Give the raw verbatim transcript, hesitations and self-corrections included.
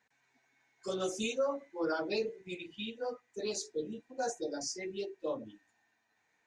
Conocido por haber dirigido tres películas de la serie Tommy.